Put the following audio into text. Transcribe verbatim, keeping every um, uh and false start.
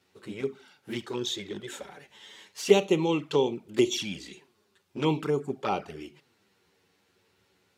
che io vi consiglio di fare. Siate molto decisi, non preoccupatevi.